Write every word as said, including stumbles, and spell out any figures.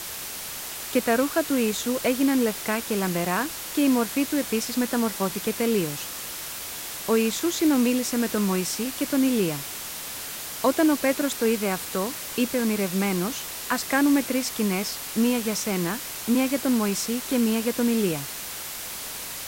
Και τα ρούχα του Ιησού έγιναν λευκά και λαμπερά, και η μορφή του επίσης μεταμορφώθηκε τελείως. Ο Ιησούς συνομίλησε με τον Μωυσή και τον Ηλία. Όταν ο Πέτρος το είδε αυτό, είπε ονειρευμένος, «Ας κάνουμε τρεις σκηνές, μία για σένα, μία για τον Μωυσή και μία για τον Ηλία».